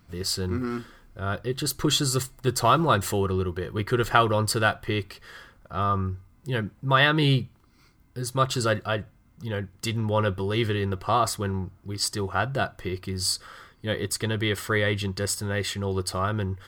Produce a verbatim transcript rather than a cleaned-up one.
this, and mm-hmm. uh, it just pushes the, the timeline forward a little bit. We could have held on to that pick. Um, you know, Miami, as much as I, I, you know, didn't want to believe it in the past when we still had that pick, is, you know, it's going to be a free agent destination all the time, and